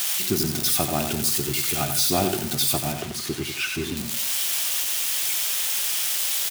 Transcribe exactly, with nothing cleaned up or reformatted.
sind das Verwaltungsgericht Greifswald und das Verwaltungsgericht Schwerin.